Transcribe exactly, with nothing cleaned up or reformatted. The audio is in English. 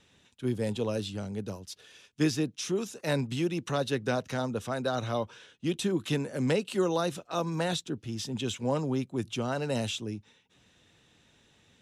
to evangelize young adults. Visit truth and beauty project dot com to find out how you too can make your life a masterpiece in just one week with John and Ashley.